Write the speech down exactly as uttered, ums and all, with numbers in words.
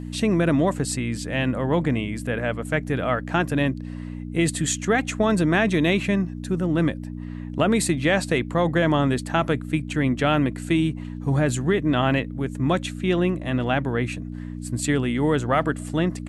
metamorphoses and orogenies that have affected our continent is to stretch one's imagination to the limit. Let me suggest a program on this topic featuring John McPhee, who has written on it with much feeling and elaboration. Sincerely yours, Robert Flint.